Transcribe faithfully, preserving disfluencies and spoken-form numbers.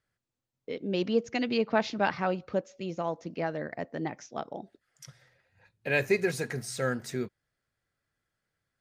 it, maybe it's going to be a question about how he puts these all together at the next level. And I think there's a concern too